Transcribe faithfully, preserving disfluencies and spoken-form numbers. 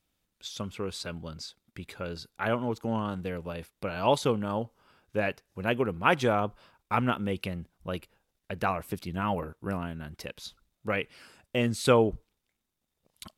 some sort of semblance, because I don't know what's going on in their life, but I also know that when I go to my job, I'm not making like a dollar fifty an hour relying on tips, right? And so